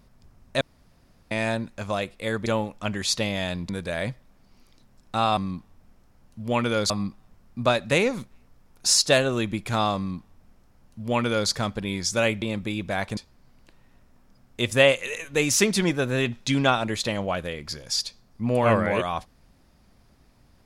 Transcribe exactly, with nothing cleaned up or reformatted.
and of like Airbnb don't understand in the day. Um, one of those, um, but they have steadily become one of those companies that Airbnb back in. If they they seem to me that they do not understand why they exist more All and right. more often.